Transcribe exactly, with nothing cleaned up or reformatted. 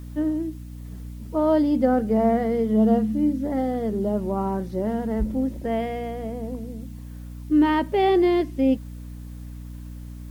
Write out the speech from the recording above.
Folie d'orgueil, je refusais le voir, je repoussais. Ma peine c'est